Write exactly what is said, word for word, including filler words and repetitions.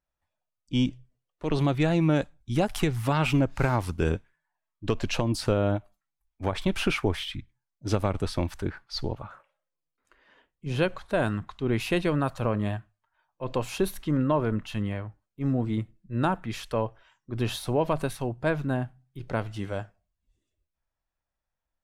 I porozmawiajmy, jakie ważne prawdy dotyczące właśnie przyszłości zawarte są w tych słowach. I rzekł ten, który siedział na tronie: oto wszystkim nowym czynię. I mówi: napisz to, gdyż słowa te są pewne i prawdziwe.